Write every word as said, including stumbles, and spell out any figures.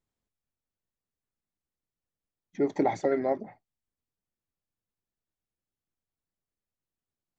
شفت اللي حصل لي النهارده؟